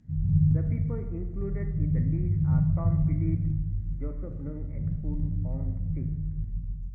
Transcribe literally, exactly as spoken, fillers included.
The people included in the list are Tom Phillips, Joseph Ng and Khun On Sik.